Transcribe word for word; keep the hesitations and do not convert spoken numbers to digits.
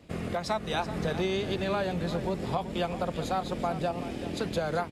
Dahsyat ya, jadi inilah yang disebut hoax yang terbesar sepanjang sejarah